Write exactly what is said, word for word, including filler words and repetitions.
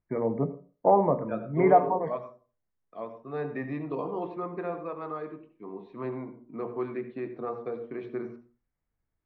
oldu. Olmadı mı? Milan Balık. Aslında dediğin de o ama Osimhen biraz daha ben ayrı tutuyorum. Osimhen'in Napoli'deki transfer süreçleri